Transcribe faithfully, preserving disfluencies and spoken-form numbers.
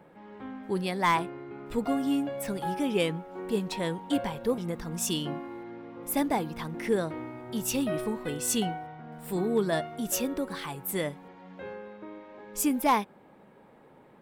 五年来，蒲公英从一个人变成一百多名的同行，三百余堂课，一千余封回信，服务了一千多个孩子。现在，